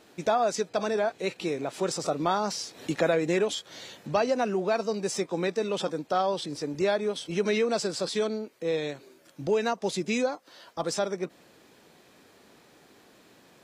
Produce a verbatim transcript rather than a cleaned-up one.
Citaba de cierta manera es que las Fuerzas Armadas y Carabineros vayan al lugar donde se cometen los atentados incendiarios y yo me llevo una sensación eh, buena, positiva, a pesar de que